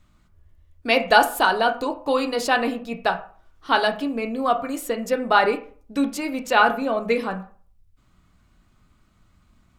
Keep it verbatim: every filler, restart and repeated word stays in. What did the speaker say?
ਮੈਂ ਦਸ ਸਾਲਾਂ ਤੋਂ ਕੋਈ ਨਸ਼ਾ ਨਹੀਂ ਕੀਤਾ, ਹਾਲਾਂਕਿ ਮੈਨੂੰ ਆਪਣੀ ਸੰਜਮ ਬਾਰੇ ਦੂਜੇ ਵਿਚਾਰ ਵੀ ਆਉਂਦੇਹਨ।